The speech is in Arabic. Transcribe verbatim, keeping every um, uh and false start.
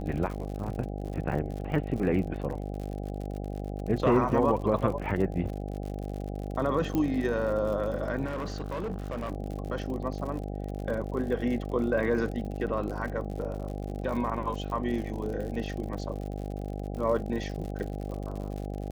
للحمه بتاعتك تتعمل بتحس بالعيد بصراحه. انت صح. ايه انا نظامك برضو مثلا انا في الحاجات دي؟ انا بشوي آه، ان انا بس طالب، فانا بشوي مثلا آه، كل عيد كل اجازه تيجي كده ولا حاجه بتجمع انا واصحابي ونشوي مثلا، نقعد نشوي كده.